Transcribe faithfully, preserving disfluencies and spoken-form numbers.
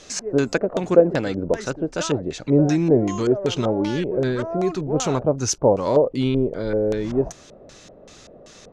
taka konkurencja na Xboxa trzysta sześćdziesiąt. Między innymi, bo jest też na Wii. Z tym YouTube wyszło naprawdę sporo i jest